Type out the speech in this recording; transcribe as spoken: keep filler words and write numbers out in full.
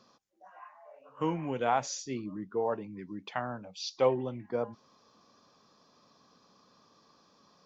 Whom would I see regarding the return of stolen government?